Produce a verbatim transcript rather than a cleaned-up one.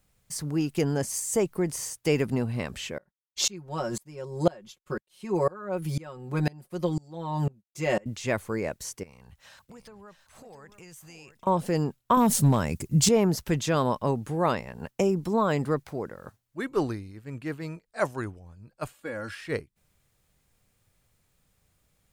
this week in the sacred state of New Hampshire. She was the alleged procurer of young women for the long-dead Jeffrey Epstein. With a report is the often off-mic James Pajama O'Brien, a blind reporter. We believe in giving everyone a fair shake.